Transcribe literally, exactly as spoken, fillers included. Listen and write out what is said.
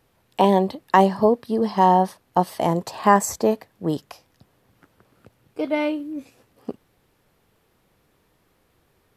And I hope you have a fantastic week. Good day.